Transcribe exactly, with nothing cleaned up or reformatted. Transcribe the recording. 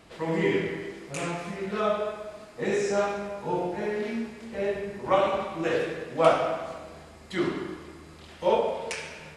From here, right, left, esa, open, and right, left. One, two, up,